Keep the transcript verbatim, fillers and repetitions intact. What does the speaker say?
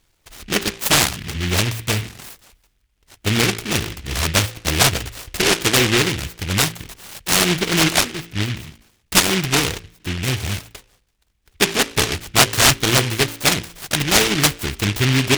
Make it fun in the young spring. The milkmaid with her best beloved takes away weariness to the mountain, and in the endless dreaming, kind words do no doubt. The sisters now cross the legs of strength, and merry laughter continued